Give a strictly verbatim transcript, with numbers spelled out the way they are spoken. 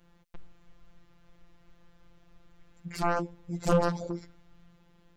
Джой, иди нахуй.